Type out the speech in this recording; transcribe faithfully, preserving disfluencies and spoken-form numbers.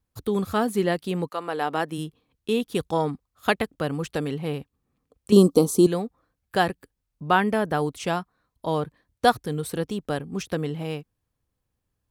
ختونخوا ضلع کی مکمل آبادی ایک ہی قوم خٹک پر مشتمل ہے تین تحصیلوں کرک، بانڈہ داؤد شاہ اور تخت نصرتی پر مشتمل ہے ۔